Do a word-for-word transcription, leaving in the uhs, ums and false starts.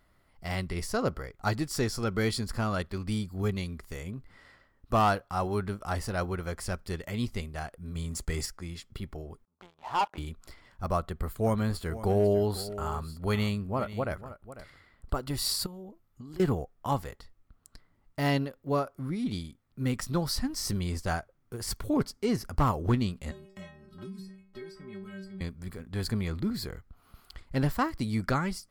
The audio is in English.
and they celebrate. I did say celebration is kind of like the league winning thing, but I would have, I said I would have accepted anything that means basically people being happy about their performance, their goals, their goals um, winning, what, winning whatever. whatever. But there's so little of it. And what really makes no sense to me is that sports is about winning and, and losing. There's gonna be a winner, there's gonna be a, there's gonna be a loser. And the fact that you guys